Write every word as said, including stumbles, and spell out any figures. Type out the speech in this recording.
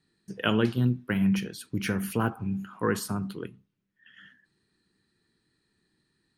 with elegant branches which are flattened horizontally.